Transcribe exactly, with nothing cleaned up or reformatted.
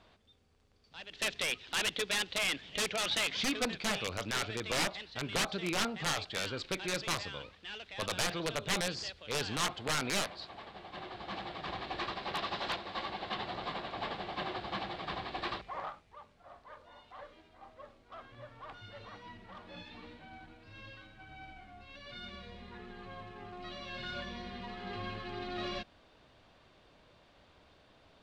five at fifty, five at two band ten, two twelve six. Sheep and cattle have now to be bought and got to the young pastures as quickly as possible. For the battle with the ponies is not won yet.